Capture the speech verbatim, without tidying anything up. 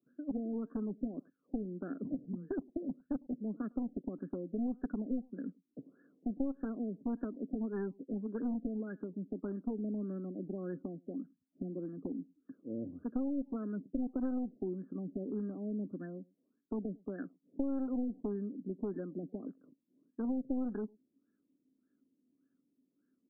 Åh, vad kan det vara? Hundar. De fattar inte kort och säger, du måste komma ut nu. Hon går så här omfattad och kommer ut och går in till en marknad som stoppar in tummen i munnen och drar i fasen. Händer ingenting. Mm. Så tar hon upp armen, sprättar den en fin som man ser in i armen på mig. Och det står jag. För en fin blir tydligen blått allt. Jag vet aldrig.